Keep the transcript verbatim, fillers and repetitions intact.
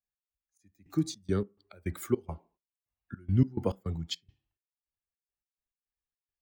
C'était quotidien avec Flora, le nouveau parfum Gucci.